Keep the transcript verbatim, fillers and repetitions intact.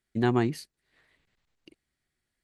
Dynamite.